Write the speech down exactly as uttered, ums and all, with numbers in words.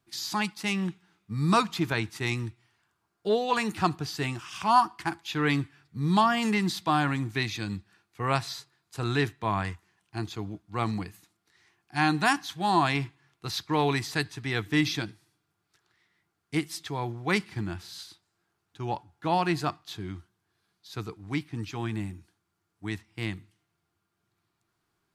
exciting, motivating, all-encompassing, heart-capturing, mind-inspiring vision for us to live by and to run with. And that's why the scroll is said to be a vision. It's to awaken us to what God is up to so that we can join in with him.